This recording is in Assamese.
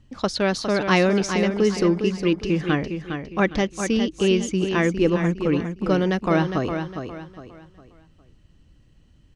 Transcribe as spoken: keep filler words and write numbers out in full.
সচৰাচৰ আয়ৰ নিচিনাকৈ যৌগিক বৃদ্ধিৰ হাৰ অৰ্থাৎ চি এ জি আৰ ব্যৱহাৰ কৰি গণনা কৰা হয়।